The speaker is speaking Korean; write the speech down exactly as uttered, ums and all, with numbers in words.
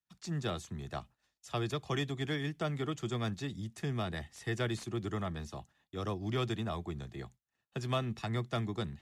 확진자 수입니다. 사회적 거리두기를 일 단계로 조정한 지 이틀 만에 세 자릿수로 늘어나면서 여러 우려들이 나오고 있는데요. 하지만 방역당국은